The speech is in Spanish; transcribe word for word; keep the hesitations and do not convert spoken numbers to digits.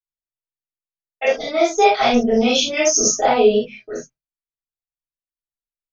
Pertenece a International Society for